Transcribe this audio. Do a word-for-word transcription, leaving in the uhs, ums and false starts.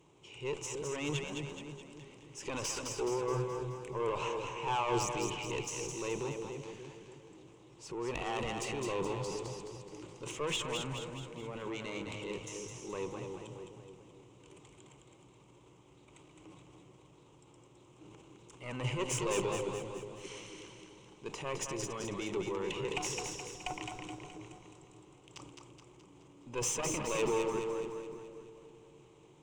hits arrangement. It's going to store or house the hits label. So we're going to add in two labels. The first one, we want to rename hits label. And the hits label, the text is going to be the word hits. The second label